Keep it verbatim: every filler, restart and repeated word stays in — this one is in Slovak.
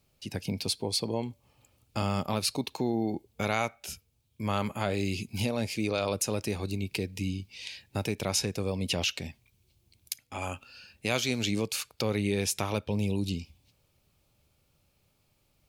takýmto spôsobom. A, ale v skutku rád mám aj nielen chvíle, ale celé tie hodiny, kedy na tej trase je to veľmi ťažké. A ja žijem život, ktorý je stále plný ľudí.